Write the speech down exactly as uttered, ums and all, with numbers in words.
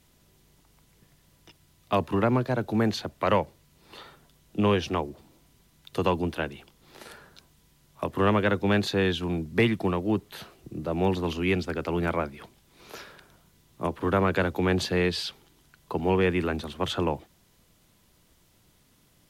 El programa que ara comença, però, no és nou. Tot el contrari. El programa que ara comença és un vell conegut de molts dels oients de Catalunya Ràdio. El programa que ara comença és, com molt bé ha dit l'Àngels Barceló,